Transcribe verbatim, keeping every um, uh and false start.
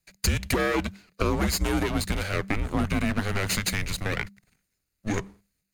Did God always know that was going to happen, or did Abraham actually change his mind? What?